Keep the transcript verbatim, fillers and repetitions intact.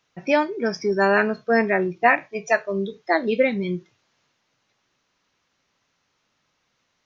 Los ciudadanos pueden realizar dicha conducta libremente.